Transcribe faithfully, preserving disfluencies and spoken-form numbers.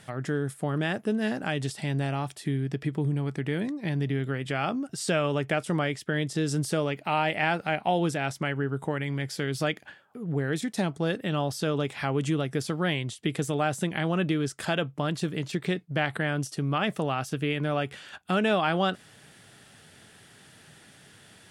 larger format than that, I just hand that off to the people who know what they're doing, and they do a great job. So like, that's where my experience is. And so like, I, I always ask my re-recording mixers, like, where is your template? And also like, how would you like this arranged? Because the last thing I want to do is cut a bunch of intricate backgrounds to my philosophy. And they're like, oh no, I want